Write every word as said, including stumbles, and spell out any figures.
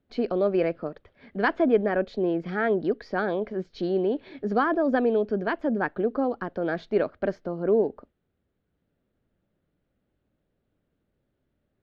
či o nový rekord. dvadsaťjedenročný Zhang Yuxiang z Číny zvládol za minútu dvadsaťdva kľukov, a to na štyroch prstoch rúk.